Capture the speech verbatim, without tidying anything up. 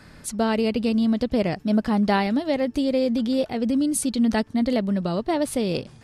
භාරයට ගැනීමට පෙර මෙම කණ්ඩායම වෙර තීරයේ දිගේ ඇවිදමින් සිටිනු දක්නට ලැබුණ බව පැවසේ.